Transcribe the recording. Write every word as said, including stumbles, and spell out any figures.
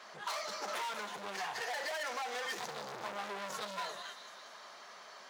Subhanallah. Ẹ jẹ́ Yorùbá nẹ́bí.